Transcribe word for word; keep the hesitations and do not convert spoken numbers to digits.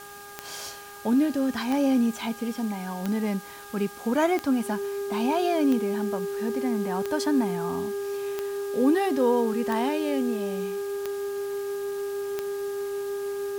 오늘도 나야 예은이 잘 들으셨나요? 오늘은 우리 보라를 통해서 나야 예은이를 한번 보여드렸는데 어떠셨나요? 오늘도 우리 나야 예은이의